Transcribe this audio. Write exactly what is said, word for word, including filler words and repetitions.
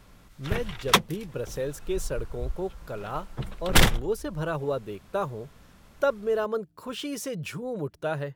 मैं जब भी ब्रसेल्स के सड़कों को कला और रंगों से भरा हुआ देखता हूँ तब मेरा मन खुशी से झूम उठता है।